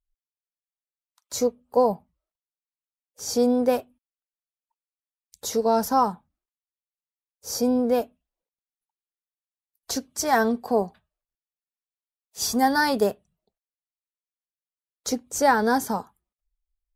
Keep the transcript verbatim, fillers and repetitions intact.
죽고, 신데, 죽어서, 신데, 죽지 않고, 신나나이데, 죽지 않아서,